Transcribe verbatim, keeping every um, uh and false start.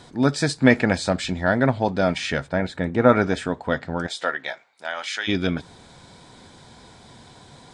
let's just make an assumption here. I'm going to hold down shift. I'm just going to get out of this real quick and we're going to start again. Now I'll show you the